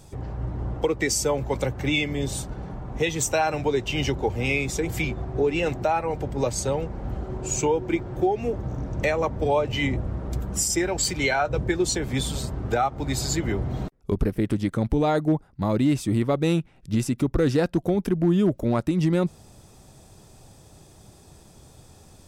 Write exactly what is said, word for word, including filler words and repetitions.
proteção contra crimes, registraram boletins de ocorrência, enfim, orientaram a população sobre como ela pode ser auxiliada pelos serviços da Polícia Civil. O prefeito de Campo Largo, Maurício Rivabem, disse que o projeto contribuiu com o atendimento